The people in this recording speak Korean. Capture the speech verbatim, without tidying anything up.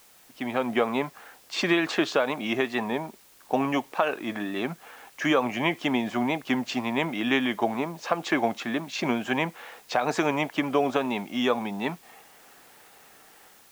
김현경님, 칠일칠사님, 이혜진님, 공육팔일일님, 주영주님, 김인숙님, 김진희님, 일일일공님, 삼칠공칠님, 신은수님, 장승은님, 김동선님, 이영민님,